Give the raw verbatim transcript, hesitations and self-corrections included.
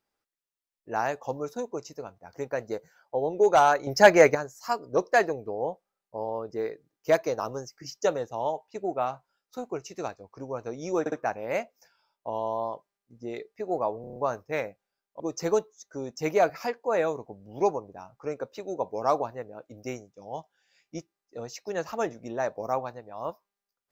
랄 건물 소유권 취득합니다. 그러니까 이제 원고가 임차 계약이 한 넉 달 정도 어 이제 계약기에 남은 그 시점에서 피고가 소유권을 취득하죠. 그리고 나서 이월 달에 어 이제 피고가 원고한테 어, 재건 그 재계약 할 거예요. 그러고 물어봅니다. 그러니까 피고가 뭐라고 하냐면 임대인이죠. 이 어, 십구 년 삼월 육일 날 뭐라고 하냐면